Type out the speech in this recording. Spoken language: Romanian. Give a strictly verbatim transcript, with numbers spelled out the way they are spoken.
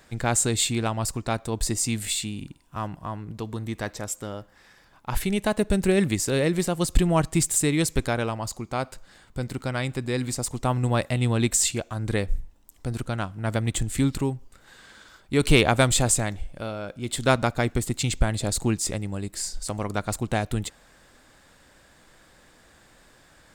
în casă și l-am ascultat obsesiv și am, am dobândit această afinitate pentru Elvis. Elvis a fost primul artist serios pe care l-am ascultat, pentru că înainte de Elvis ascultam numai Animal X și André. Pentru că na, n-aveam niciun filtru. E ok, aveam șase ani. Uh, e ciudat dacă ai peste cincisprezece ani și asculti Animal X. Sau mă rog, dacă ascultai atunci.